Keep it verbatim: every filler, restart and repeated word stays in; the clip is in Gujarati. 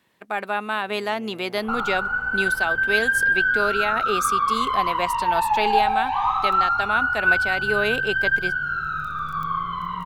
પાડવામાં આવેલા નિવેદન મુજબ new south Wales, Victoria, ACT અને વેસ્ટર્ન ઓસ્ટ્રેલિયામાં તેમના તમામ કર્મચારીઓએ એકત્રીસ